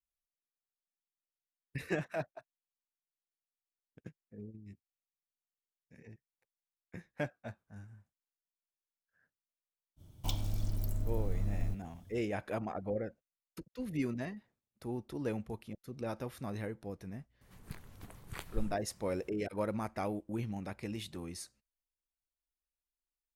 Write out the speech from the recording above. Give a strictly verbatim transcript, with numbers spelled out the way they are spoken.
É. É. Foi, né, não. Ei, a cama agora tu tu viu, né? Tu tu leu um pouquinho, tu leu até o final de Harry Potter, né? Pra não dar spoiler. Ei, agora matar o o irmão daqueles dois.